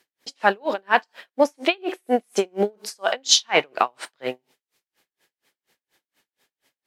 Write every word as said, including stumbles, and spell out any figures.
nicht verloren hat, muss wenigstens den Mut zur Entscheidung aufbringen.